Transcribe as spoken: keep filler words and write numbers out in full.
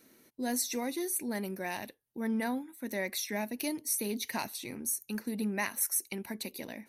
Les Georges Leningrad were known for their extravagant stage costumes, including masks in particular.